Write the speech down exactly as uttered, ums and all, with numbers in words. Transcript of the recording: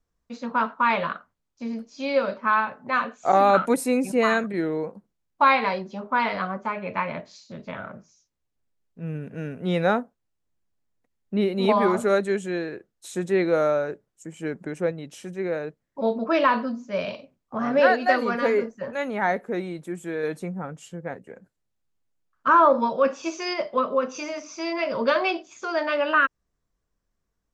就是坏坏了，就是鸡肉它那翅啊，不膀已新鲜，经坏了，比如，坏了已经坏了，然后再给大家吃这样子。嗯嗯，你呢？你你比如我说就是吃这个，就是比如说你吃这个我不会拉肚子诶，我还啊，没有那那遇到过你可以，拉肚子。那你还可以就是经常吃，感觉。啊，我我其实我我其实吃那个我刚刚跟你说的那个辣。